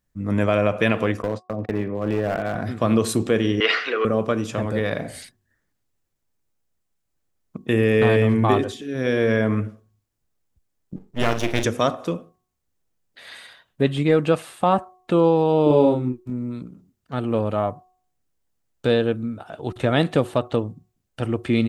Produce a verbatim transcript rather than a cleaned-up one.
non ne vale la pena, poi il costo anche dei voli, eh, Mhm. quando superi l'Europa, Eh diciamo beh, che... è E normale. invece, ehm, viaggi che hai già fatto? Viaggi che ho già fatto, mm, allora, per- ultimamente ho fatto per lo più in